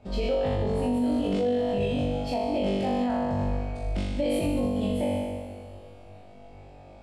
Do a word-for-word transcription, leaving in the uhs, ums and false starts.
Chế độ ăn uống dinh dưỡng nghỉ ngơi hợp lý, tránh để bị căng thẳng. Vệ sinh vùng kín